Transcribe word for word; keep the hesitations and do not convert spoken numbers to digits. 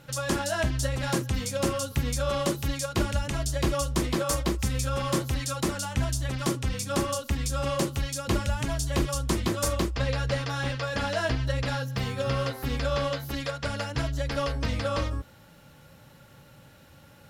Para darte castigo, sigo, sigo toda la noche contigo, sigo, sigo toda la noche contigo, sigo, sigo toda la noche contigo. Pégate más para darte castigo, sigo, sigo toda la noche contigo.